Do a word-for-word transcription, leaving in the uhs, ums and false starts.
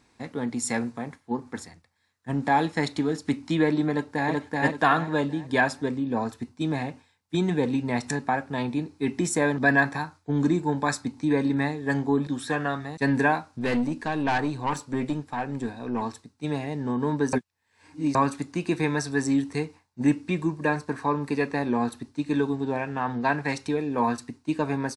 है twenty seven point four percent. घंटाल festival Spiti valley में लगता है लगता है तांग valley, gas valley Lahaul Spiti में है। Pin valley national park nineteen eighty seven बना था। कुंगरी गोम्पा स्पीति वैली में है। रंगोली दूसरा नाम है। चंद्रा वैली का लारी हॉर्स ब्रीडिंग फार्म जो है वो लाहौल स्पीति में है। नोनो लाहौल स्पीति के फेमस वजीर थे। ग्रिप्पी ग्रुप डांस परफॉर्म किया जाता है लाहौल स्पीति के लोगों के द्वारा। नामगान फेस्टिवल लाहौल स्पीति का फेमस